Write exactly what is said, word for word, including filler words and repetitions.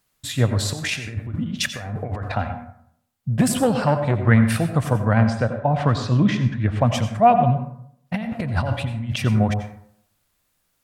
you have associated with each brand over time. This will help your brain filter for brands that offer a solution to your functional problem and can help you meet your motion.